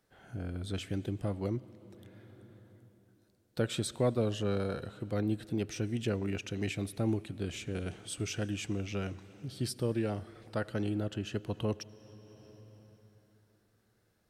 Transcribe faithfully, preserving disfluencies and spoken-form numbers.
ze świętym Pawłem. Tak się składa, że chyba nikt nie przewidział jeszcze miesiąc temu, kiedy się słyszeliśmy, że historia tak, a nie inaczej się potoczy.